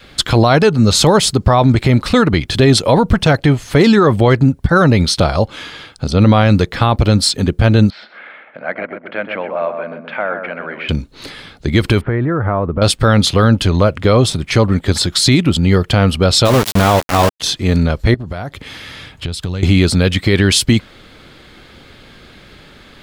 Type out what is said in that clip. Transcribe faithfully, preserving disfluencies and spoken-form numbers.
collided and the source of the problem became clear to me. Today's overprotective, failure-avoidant parenting style has undermined the competence, independence, and academic potential of an entire generation. The Gift of Failure, How the Best Parents Learn to Let Go So the Children Can Succeed, was a New York Times bestseller. It's now out in uh, paperback. Jessica Lahey is an educator, speaker.